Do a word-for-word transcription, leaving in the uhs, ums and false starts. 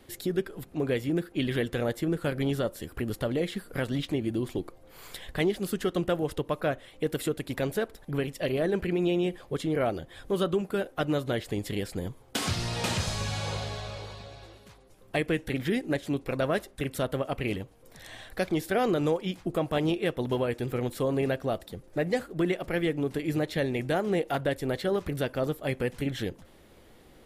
скидок в магазинах или же альтернативных организациях, предоставляющих различные виды услуг. Конечно, с учетом того, что пока это все-таки концепт, говорить о реальном применении очень рано, но задумка однозначно интересная. iPad три джи начнут продавать тридцатого апреля. Как ни странно, но и у компании Apple бывают информационные накладки. На днях были опровергнуты изначальные данные о дате начала предзаказов iPad три джи.